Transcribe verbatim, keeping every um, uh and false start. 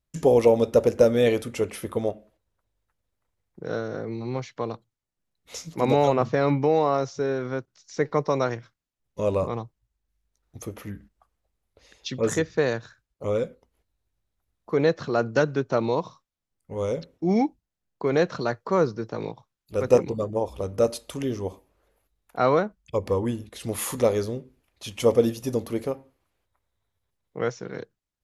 Pour genre en mode t'appelles ta mère et tout, tu vois, tu fais comment? Euh, maman, je suis pas là. Maman, on a fait un bond à ce- cinquante ans en arrière. Voilà, Voilà. on peut plus. Tu Vas-y. préfères Ouais, connaître la date de ta mort ouais. ou connaître la cause de ta mort? La Pourquoi t'es date de mort? ma mort, la date tous les jours. Ah ouais? Ah bah oui, que je m'en fous de la raison. Tu, tu vas pas l'éviter dans tous les cas. Ouais, c'est vrai.